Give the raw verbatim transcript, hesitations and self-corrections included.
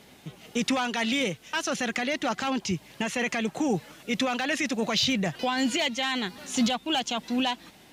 ituangalie hasa serikali yetu ya kaunti na serikali kuu ituangalie, sisi tuko kwa shida. Kuanzia jana sijakula chakula.